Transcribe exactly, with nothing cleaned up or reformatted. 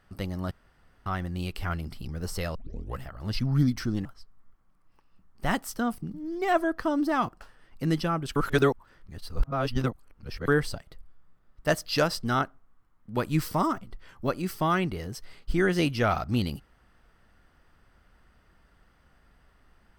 something unless you have time in the accounting team or the sales or whatever, unless you really truly know. That stuff never comes out in the job description or the career site. That's just not what you find. What you find is, here is a job, meaning